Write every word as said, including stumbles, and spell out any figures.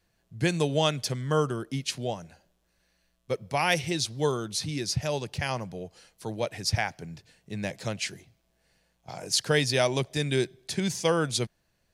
been the one to murder each one. But by his words, he is held accountable for what has happened in that country. Uh, it's crazy. I looked into it. Two-thirds of